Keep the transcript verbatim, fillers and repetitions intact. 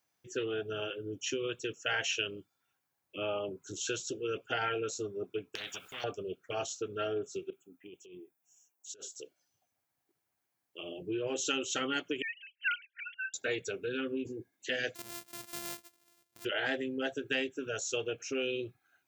So in a, an intuitive fashion, um, consistent with the parallelism of the big data problem across the nodes of the computing system. Uh, we also, some applications data, they don't even care to adding metadata, that's sort of true.